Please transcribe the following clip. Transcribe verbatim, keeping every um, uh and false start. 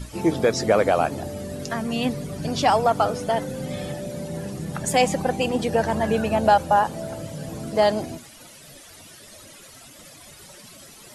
akhir dari segala-galanya. Amin, insya Allah Pak Ustadz. Saya seperti ini juga karena bimbingan Bapak. Dan